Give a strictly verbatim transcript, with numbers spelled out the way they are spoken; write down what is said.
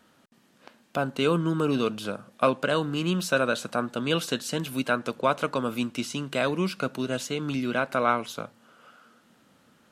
Panteó número dotze: el preu mínim serà de setanta mil set-cents vuitanta-quatre coma vint-i-cinc euros que podrà ser millorat a l'alça.